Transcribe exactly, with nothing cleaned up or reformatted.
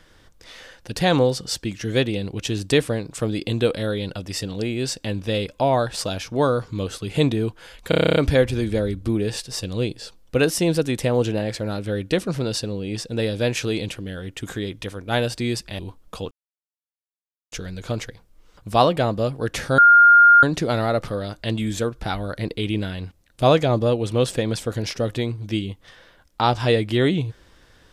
The Tamils speak Dravidian, which is different from the Indo-Aryan of the Sinhalese, and they are slash were mostly Hindu compared to the very Buddhist Sinhalese. But it seems that the Tamil genetics are not very different from the Sinhalese, and they eventually intermarried to create different dynasties and culture in the country. Valagamba returned to Anuradhapura and usurped power in eighty-nine. Valagamba was most famous for constructing the Abhayagiri